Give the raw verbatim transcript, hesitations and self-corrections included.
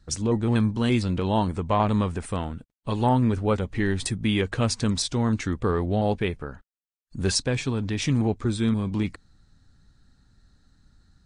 S logo emblazoned along the bottom of the phone, along with what appears to be a custom Stormtrooper wallpaper. The special edition will presumably